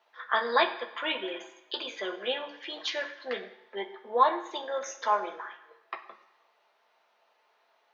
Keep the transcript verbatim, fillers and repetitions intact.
Unlike the previous, it is a real feature film with one single storyline.